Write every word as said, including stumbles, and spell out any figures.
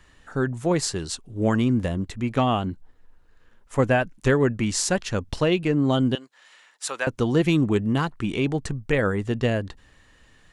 heard voices warning them to be gone, for that there would be such a plague in London, so that the living would not be able to bury the dead.